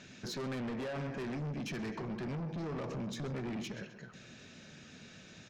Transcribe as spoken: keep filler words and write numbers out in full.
mediante l'indice dei contenuti o la funzione di ricerca.